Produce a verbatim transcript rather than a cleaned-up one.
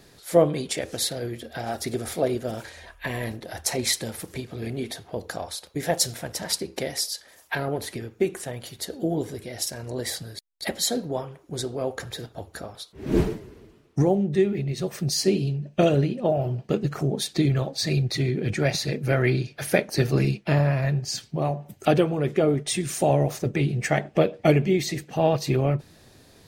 from each episode uh, to give a flavour and a taster for people who are new to the podcast. We've had some fantastic guests, and I want to give a big thank you to all of the guests and the listeners. Episode one was a welcome to the podcast. Wrongdoing is often seen early on, but the courts do not seem to address it very effectively. And, well, I don't want to go too far off the beaten track, but an abusive party or